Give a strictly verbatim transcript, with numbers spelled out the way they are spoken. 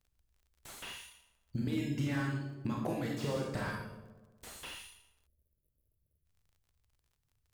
Min dyang ma kome col tar.